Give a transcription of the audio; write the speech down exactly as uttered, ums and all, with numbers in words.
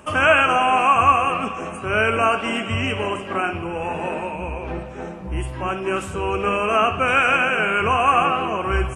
Stella di vivo splendor, di Spagna sono la bella